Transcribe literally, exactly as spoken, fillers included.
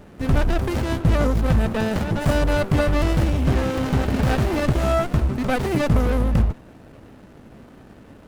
The African girl gonna die. Turn up your radio. The body go, the body go.